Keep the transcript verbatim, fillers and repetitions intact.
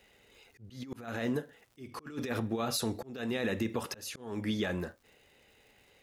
Billaud Varenne et Collot d'Herbois sont condamnés à la déportation en Guyane.